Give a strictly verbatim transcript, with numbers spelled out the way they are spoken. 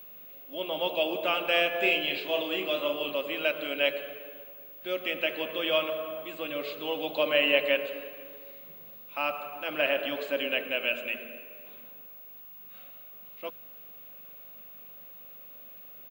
Vonna maga után, de tény és való, igaza volt az illetőnek. Történtek ott olyan bizonyos dolgok, amelyeket hát nem lehet jogszerűnek nevezni.